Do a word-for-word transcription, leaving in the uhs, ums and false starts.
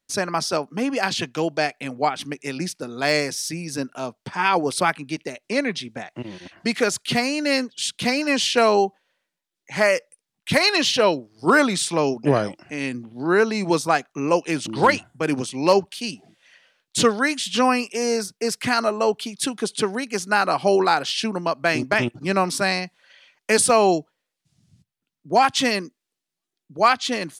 saying to myself, maybe I should go back and watch at least the last season of Power so I can get that energy back. Mm. Because Kanan, Kanan's show had Kanan's show really slowed down right. and really was like low. It was great, mm. but it was low key. Tariq's joint is is kind of low key too, because Tariq is not a whole lot of shoot 'em up, bang bang. Mm-hmm. You know what I'm saying? And so watching watching